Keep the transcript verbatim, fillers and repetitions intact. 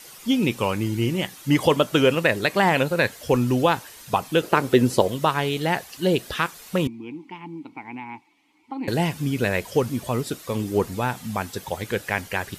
ยิ่งในกรณีนี้เนี่ยมีคนมาเตือนตั้งแต่แรกๆนะตั้งแต่คนรู้ว่าบัตรเลือกตั้งเป็นสองใบและเลขพรรคไม่เหมือนกันต่างๆนานาตั้งแต่แรกมีหลายๆคนมีความรู้สึกกังวลว่ามันจะก่อให้เกิดการกาผิด